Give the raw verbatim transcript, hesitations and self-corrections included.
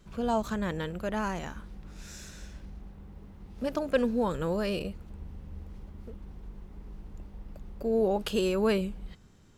เพื่อเราขนาดนั้นก็ได้อะไม่ต้องเป็นห่วงนะเว้ยกูโอเคเว้ย